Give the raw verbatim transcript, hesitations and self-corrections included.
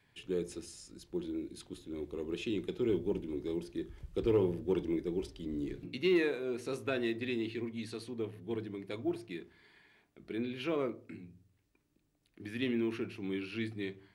Осуществляется с использованием искусственного кровообращения, которое в городе Магнитогорске, которого в городе Магнитогорске нет. Идея создания отделения хирургии сосудов в городе Магнитогорске принадлежала безвременно ушедшему из жизни